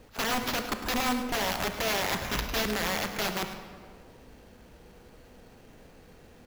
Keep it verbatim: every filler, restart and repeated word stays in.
Faint o gwpanondau y de a chacennau y gafodd